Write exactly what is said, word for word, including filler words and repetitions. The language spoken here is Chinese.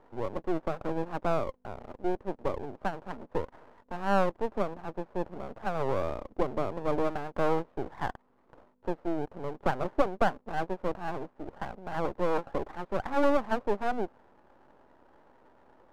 文的部分，或是他的呃 YouTube 的午饭创作。然后之前他就是可能看了我演的那个罗纳都喜欢，就是可能讲了片段，然后就说他很喜欢，然后我就回他说，哎，我也好喜欢你。